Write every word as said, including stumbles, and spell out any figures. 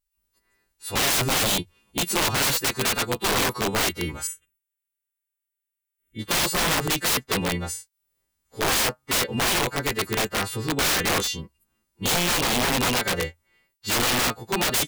そんな風に、いつも話してくれたことをよく覚えています。伊藤さんは振り返って思います。こうやって思いをかけてくれた祖父母や両親、みんなの祈りの中で、自分はここまで生